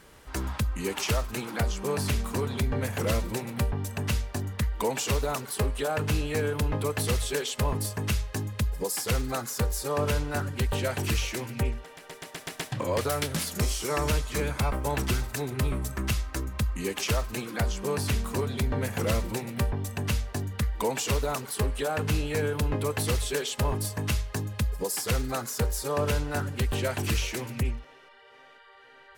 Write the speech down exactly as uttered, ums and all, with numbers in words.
یک شب لجبازی کلی مهربونی، گم شدم تو گرمی اون دوتا چشمات، واسه من ستاره نه یک کهکشونی. آدمت میشم اگه حبام بمونی، یک شب لجبازی کلی مهربونی، گم شدم تو گرمی اون دوتا چشمات، واسه من ستاره نه یک کهکشونی.